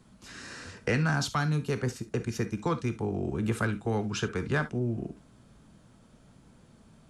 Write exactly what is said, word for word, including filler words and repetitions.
Ένα σπάνιο και επιθετικό τύπου εγκεφαλικό όγκου σε παιδιά που